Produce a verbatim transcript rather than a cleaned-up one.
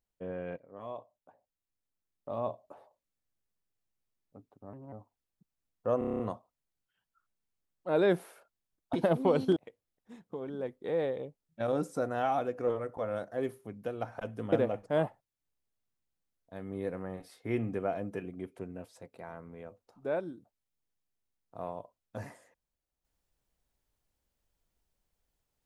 آه، راء. راء. قلت رانيا. رنة. ألف. بقول لك بقول لك إيه يا بص انا هقعد اقرا وراك ورا الف والدال لحد ما كده؟ يلا. ها. امير ماشي. هند بقى انت اللي جبته لنفسك يا عم يلا. دل. اه.